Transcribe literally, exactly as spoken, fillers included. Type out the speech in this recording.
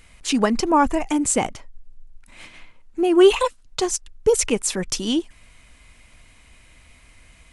She went to Martha and said, "May we have just biscuits for tea?"